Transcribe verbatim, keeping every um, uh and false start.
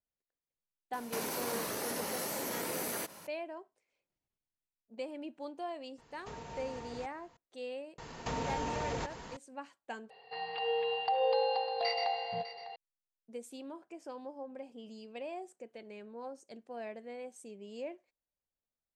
también por, por lo personal y demás, pero desde mi punto de vista, te diría que la libertad es bastante. Decimos que somos hombres libres, que tenemos el poder de decidir,